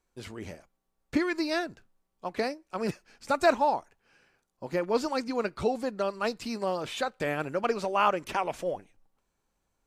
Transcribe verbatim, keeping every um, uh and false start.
is rehab. Period. The end. Okay? I mean, it's not that hard. Okay? It wasn't like you were in a COVID nineteen uh, shutdown and nobody was allowed in California.